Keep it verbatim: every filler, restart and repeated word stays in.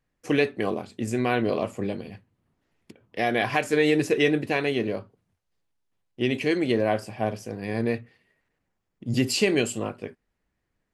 Fulletmiyorlar. İzin vermiyorlar fullemeye. Yani her sene yeni yeni bir tane geliyor. Yeni köy mü gelir her, her sene? Yani yetişemiyorsun artık.